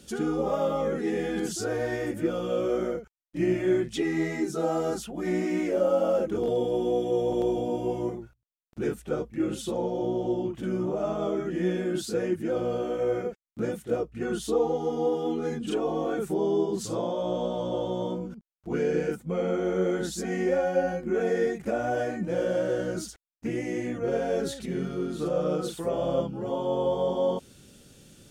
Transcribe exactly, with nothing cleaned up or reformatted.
to our dear Savior, dear Jesus, we adore. Lift up your soul to our dear Savior, lift up your soul in joyful song. With mercy and great kindness, He rescues us from wrong.